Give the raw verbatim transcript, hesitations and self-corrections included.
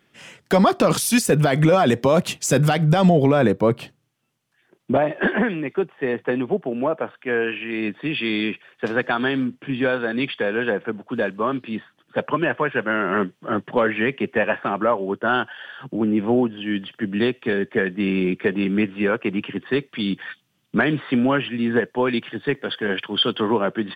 Comment t'as reçu cette vague-là à l'époque, cette vague d'amour-là à l'époque? Ben, écoute, c'était nouveau pour moi parce que j'ai, tu sais, j'ai, ça faisait quand même plusieurs années que j'étais là, j'avais fait beaucoup d'albums, puis c'est la première fois que j'avais un, un, un projet qui était rassembleur autant au niveau du, du public que, que des que des médias, que des critiques, puis même si moi je lisais pas les critiques parce que je trouve ça toujours un peu